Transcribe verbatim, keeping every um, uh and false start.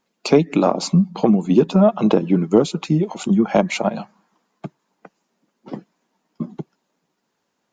Kate Larson promovierte an der University of New Hampshire.